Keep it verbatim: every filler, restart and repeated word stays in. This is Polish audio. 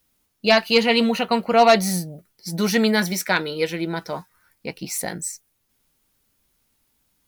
jak jeżeli muszę konkurować z, z dużymi nazwiskami, jeżeli ma to jakiś sens.